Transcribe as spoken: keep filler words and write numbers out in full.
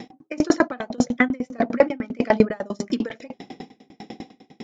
Estos aparatos han de estar previamente calibrados y perfectos.